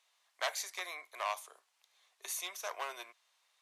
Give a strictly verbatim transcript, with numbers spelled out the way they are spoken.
Max is getting an offer. It seems that one of the